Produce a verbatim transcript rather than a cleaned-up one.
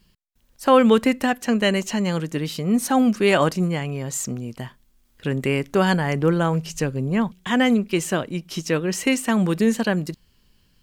서울 모테트 합창단의 찬양으로 들으신 성부의 어린 양이었습니다. 그런데 또 하나의 놀라운 기적은요. 하나님께서 이 기적을 세상 모든 사람들이